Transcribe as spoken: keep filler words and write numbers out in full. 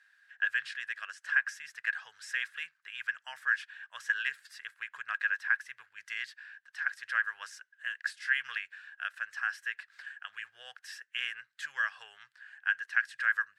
Eventually they got us taxis to get home safely. They even offered us a lift if we could not get a taxi, but we did. The taxi driver was extremely uh, fantastic, and we walked in to our home, and the taxi driver